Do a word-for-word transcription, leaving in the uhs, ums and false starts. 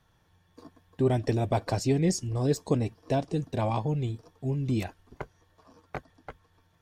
Durante las vacaciones no desconectar del trabajo ni un día.